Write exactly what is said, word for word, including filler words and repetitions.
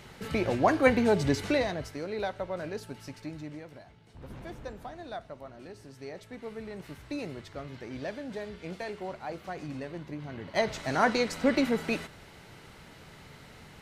A one hundred twenty hertz display, and it's the only laptop on our list with sixteen G B of RAM. The fifth and final laptop on our list is the H P Pavilion fifteen, which comes with the eleventh gen Intel Core i five eleven three hundred H and R T X thirty fifty